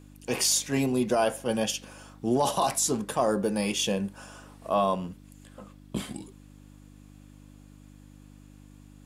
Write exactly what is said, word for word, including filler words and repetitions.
extremely dry finish, lots of carbonation. Um,